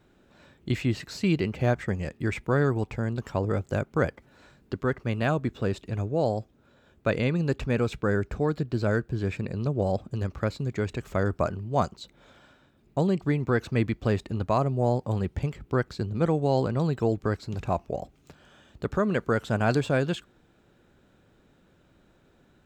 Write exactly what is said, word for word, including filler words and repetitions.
If you succeed in capturing it, your sprayer will turn the color of that brick. The brick may now be placed in a wall by aiming the tomato sprayer toward the desired position in the wall and then pressing the joystick fire button once. Only green bricks may be placed in the bottom wall, only pink bricks in the middle wall, and only gold bricks in the top wall. The permanent bricks on either side of the